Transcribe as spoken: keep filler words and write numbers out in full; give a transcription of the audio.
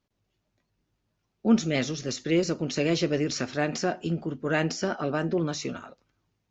Uns mesos després aconsegueix evadir-se a França incorporant-se al bàndol nacional.